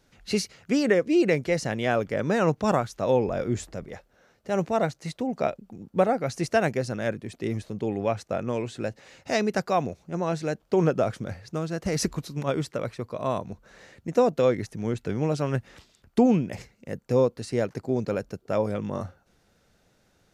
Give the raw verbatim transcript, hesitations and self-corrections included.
Siis viiden, viiden kesän jälkeen meidän on parasta olla jo ystäviä. Teillä on parasta, siis tulkaa, mä rakastan, siis tänä kesänä erityisesti ihmiset on tullut vastaan, ne on ollut silleen, että hei, mitä kamu? Ja mä oon silleen, että tunnetaanko me? Sitten on silleen, että hei, sä kutsut mua ystäväksi joka aamu. Niin te ootte oikeasti mun ystäviä. Mulla on sellainen tunne, että te ootte sieltä, te kuuntelette tätä ohjelmaa